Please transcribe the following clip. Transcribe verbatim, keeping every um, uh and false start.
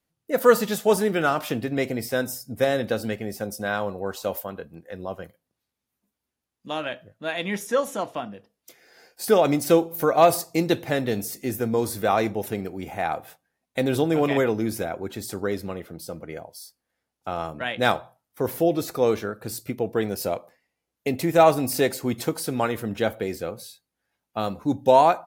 Yeah, first, it just wasn't even an option. Didn't make any sense then. It doesn't make any sense now. And we're self-funded and, and loving it. Love it. Yeah. And you're still self-funded. Still, I mean, so for us, independence is the most valuable thing that we have. And there's only okay. one way to lose that, which is to raise money from somebody else. Um, right. Now, for full disclosure, because people bring this up, in two thousand six, we took some money from Jeff Bezos, um, who bought